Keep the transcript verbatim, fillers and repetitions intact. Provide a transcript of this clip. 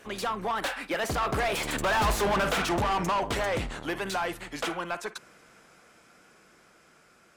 I'm a young one, yeah, that's all great, but I also want a future where I'm okay. Living life is doing lots of